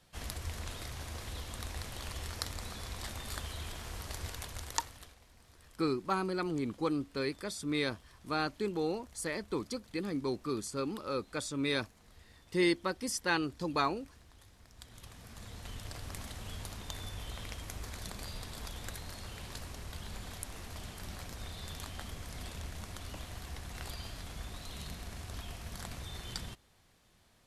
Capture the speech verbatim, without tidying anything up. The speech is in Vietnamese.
Cử ba mươi lăm nghìn quân tới Kashmir và tuyên bố sẽ tổ chức tiến hành bầu cử sớm ở Kashmir, thì Pakistan thông báo